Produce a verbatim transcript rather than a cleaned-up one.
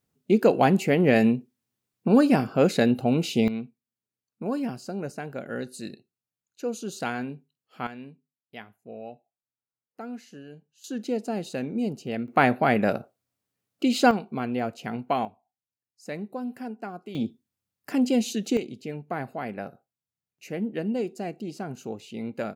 一个完全人。挪亚和神同行，挪亚生了三个儿子，就是闪、含、雅弗。当时世界在神面前败坏了，地上满了强暴。神观看大地，看见世界已经败坏了，全人类在地上所行的